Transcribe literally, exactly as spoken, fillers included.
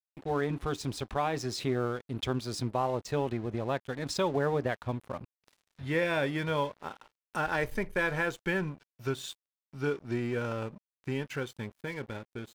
we're in for some surprises here in terms of some volatility with the electorate? If so, where would that come from? Yeah, you know, I, I think that has been the the the uh, the interesting thing about this